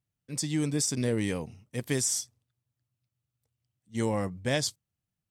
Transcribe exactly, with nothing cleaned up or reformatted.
into you in this scenario. If it's your best